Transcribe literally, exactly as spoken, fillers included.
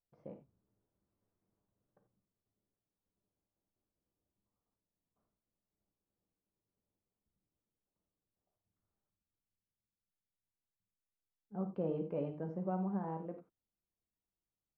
sí. Ok, ok, entonces vamos a darle.